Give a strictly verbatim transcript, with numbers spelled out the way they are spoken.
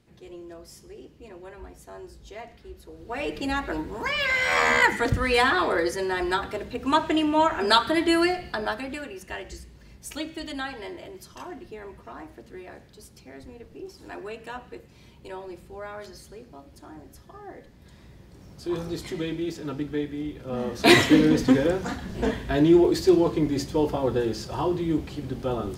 getting no sleep. You know, one of my son's, Jet, keeps waking up and rah, for three hours, and I'm not going to pick him up anymore. I'm not going to do it. I'm not going to do it. He's got to just sleep through the night, and, and it's hard to hear him cry for three hours. It just tears me to pieces. And I wake up with, you know, only four hours of sleep all the time. It's hard. So you have these two babies and a big baby, uh, so three years together, and you're still working these twelve hour days. How do you keep the balance?